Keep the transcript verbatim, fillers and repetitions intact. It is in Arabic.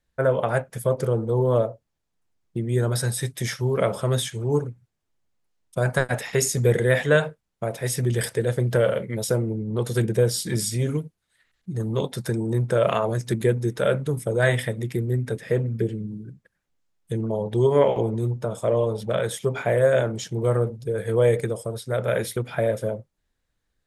أنا لو قعدت فترة اللي هو كبيرة مثلا ست شهور أو خمس شهور، فأنت هتحس بالرحلة وهتحس بالاختلاف. أنت مثلا من نقطة البداية الزيرو لنقطة اللي أنت عملت بجد تقدم، فده هيخليك إن أنت تحب ال- الموضوع، وإن أنت خلاص بقى أسلوب حياة، مش مجرد هواية كده خلاص، لا بقى أسلوب حياة فعلا.